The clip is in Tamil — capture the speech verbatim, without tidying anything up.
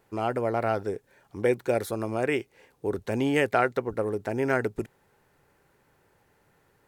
நாடு வளராது. அம்பேத்கர் சொன்ன மாதிரி ஒரு தனியே தாழ்த்தப்பட்டவர்களுக்கு தனி நாடு